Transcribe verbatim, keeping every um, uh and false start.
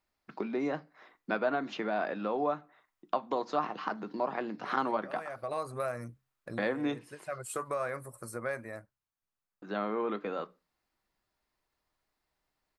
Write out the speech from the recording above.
الكليه ما بنامش بقى، اللي هو افضل صاحي لحد ما اروح الامتحان اه وارجع. يا خلاص بقى يعني، اللي فاهمني؟ يتلسع من الشوربه ينفخ في الزبادي يعني. زي ما بيقولوا كده.